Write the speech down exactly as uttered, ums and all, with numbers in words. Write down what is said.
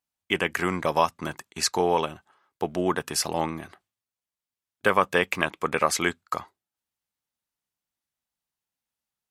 i det grunda vattnet i skålen på bordet i salongen. Det var tecknet på deras lycka.